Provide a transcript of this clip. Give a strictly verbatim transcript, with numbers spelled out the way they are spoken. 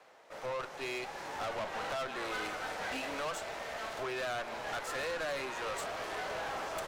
transporte, agua potable dignos puedan acceder a ellos.